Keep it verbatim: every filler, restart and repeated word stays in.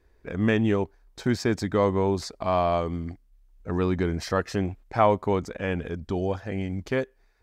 a manual, two sets of goggles, um, a really good instruction, power cords, and a door hanging kit.